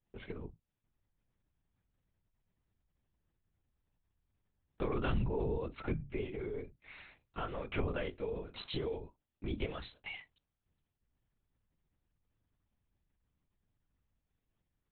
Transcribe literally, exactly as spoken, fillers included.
ですけど、泥団子を作っているあの兄弟と父を見てましたね。